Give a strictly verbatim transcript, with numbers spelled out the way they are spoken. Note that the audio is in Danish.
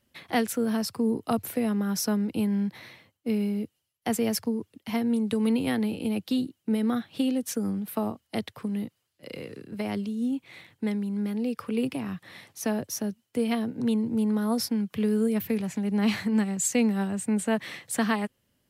altid har skulle opføre mig som en... Øh, altså, jeg skulle have min dominerende energi med mig hele tiden, for at kunne øh, være lige med mine mandlige kollegaer. Så, så det her, min, min meget sådan bløde, jeg føler sådan lidt, når jeg, når jeg synger, og sådan, så, så har jeg